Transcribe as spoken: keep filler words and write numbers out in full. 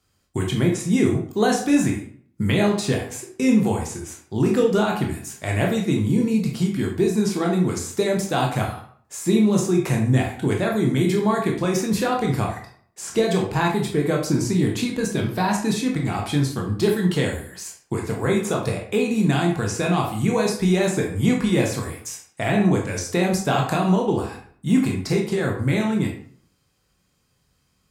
which makes you less busy. Mail checks, invoices, legal documents, and everything you need to keep your business running with Stamps dot com. Seamlessly connect with every major marketplace and shopping cart. Schedule package pickups and see your cheapest and fastest shipping options from different carriers, with rates up to eighty-nine percent off U S P S and U P S rates. And with the Stamps dot com mobile app, you can take care of mailing and